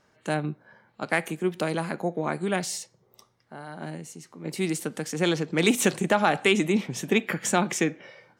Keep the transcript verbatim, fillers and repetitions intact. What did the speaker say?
aga äkki krüpto ei lähe kogu aeg üles, siis kui meid süüdistatakse selles, et me lihtsalt ei taha, et teised inimesed rikkaks saaksid,